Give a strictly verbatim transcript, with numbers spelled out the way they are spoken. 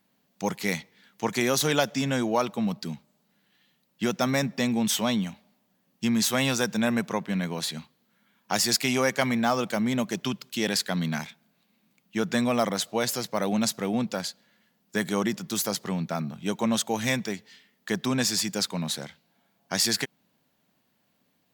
¿Por qué? Porque yo soy latino igual como tú. Yo también tengo un sueño, y mi sueño es de tener mi propio negocio. Así es que yo he caminado el camino que tú quieres caminar. Yo tengo las respuestas para unas preguntas de que ahorita tú estás preguntando. Yo conozco gente que tú necesitas conocer. Así es que